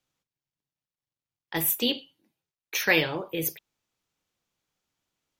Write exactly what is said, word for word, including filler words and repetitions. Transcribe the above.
A steep trail is